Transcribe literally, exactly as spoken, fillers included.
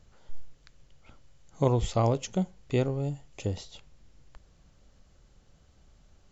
русалочка первая часть